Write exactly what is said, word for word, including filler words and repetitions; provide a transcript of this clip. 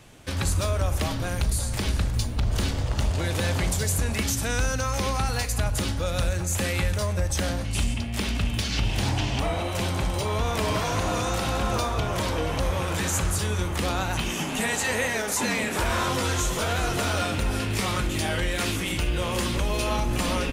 Just load off our backs. With every twist and each turn, oh, our legs start to burn, staying on their tracks. Oh, oh, oh, oh, listen to the choir. Can't you hear them saying, how much further? Can't carry our feet no more.